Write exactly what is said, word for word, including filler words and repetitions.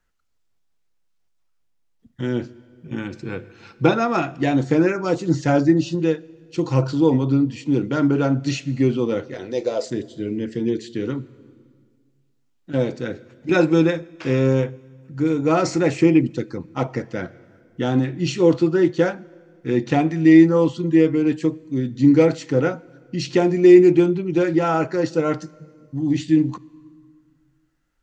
Evet, evet, evet. Ben ama yani Fenerbahçe'nin serzenişinde çok haksız olmadığını düşünüyorum. Ben böyle hani dış bir göz olarak yani ne Galatasaray'ı tutuyorum ne Fener'i tutuyorum. Evet, evet. Biraz böyle e, G- Galatasaray şöyle bir takım hakikaten. Yani iş ortadayken e, kendi lehine olsun diye böyle çok e, cingar çıkaran, iş kendi lehine döndü mü de ya arkadaşlar artık bu işlerin